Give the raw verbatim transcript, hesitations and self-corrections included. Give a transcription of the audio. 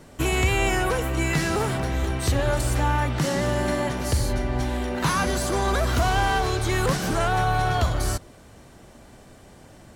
Here with you, just like this. I just wanna hold you close.